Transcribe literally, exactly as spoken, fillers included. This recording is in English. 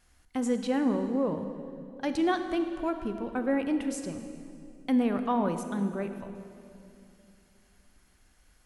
As a general rule, I do not think poor people are very interesting, and they are always ungrateful.